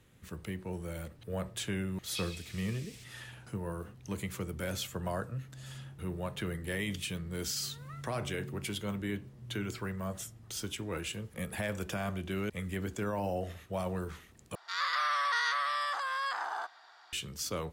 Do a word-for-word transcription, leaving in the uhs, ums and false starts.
for people that want to serve the community, who are looking for the best for Martin, who want to engage in this project, which is going to be a two to three month situation, and have the time to do it and give it their all while we're. So